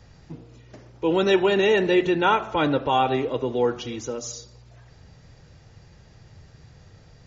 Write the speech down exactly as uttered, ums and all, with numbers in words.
But when they went in, they did not find the body of the Lord Jesus.